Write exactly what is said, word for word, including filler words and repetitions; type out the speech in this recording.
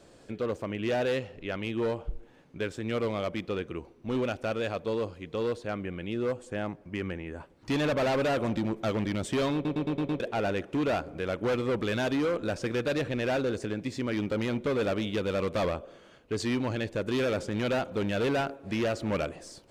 Todos los familiares y amigos del señor don Agapito de Cruz. Muy buenas tardes a todos y todos, sean bienvenidos, sean bienvenidas. Tiene la palabra a, continu a continuación, a la lectura del acuerdo plenario, la secretaria general del excelentísimo Ayuntamiento de la Villa de la Orotava. Recibimos en este atril a la señora doña Adela Díaz Morales.